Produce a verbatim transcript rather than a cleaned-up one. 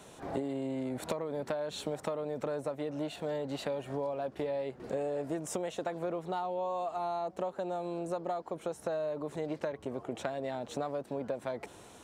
I w Toruniu też, my w Toruniu trochę zawiedliśmy, dzisiaj już było lepiej, więc w sumie się tak wyrównało, a trochę nam zabrakło przez te głównie literki wykluczenia, czy nawet mój defekt.